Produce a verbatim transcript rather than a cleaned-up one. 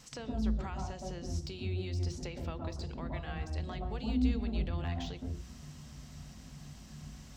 systems or processes do you use to stay focused and organized? And like, what do you do when you don't actually